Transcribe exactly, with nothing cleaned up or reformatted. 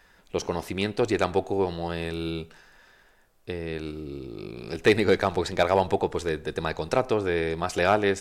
los conocimientos y era un poco como el, el, el técnico de campo que se encargaba un poco pues de, de tema de contratos, de más legales.